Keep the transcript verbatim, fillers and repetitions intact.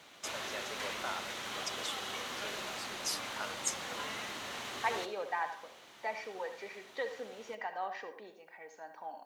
参加这个大的这个训练，就是其他的肌肉。他也有大腿，但是我就是这次明显感到手臂已经开始酸痛了。